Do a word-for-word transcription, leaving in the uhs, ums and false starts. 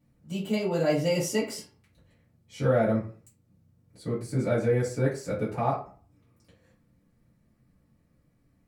D K with Isaiah six? Sure, Adam. So this is Isaiah six at the top.